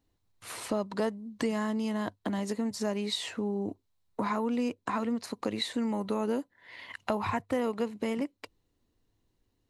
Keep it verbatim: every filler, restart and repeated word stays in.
فبجد يعني انا انا عايزاكي ما تزعليش و... وحاولي حاولي ما تفكريش في الموضوع ده، او حتى لو جه في بالك